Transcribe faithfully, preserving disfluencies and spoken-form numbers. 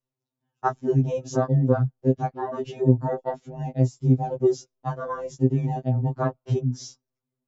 After the games are over, the technology will go offline as developers analyze the data and work out kinks.